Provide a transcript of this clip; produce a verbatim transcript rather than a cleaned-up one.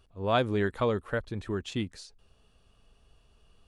A livelier color crept into her cheeks.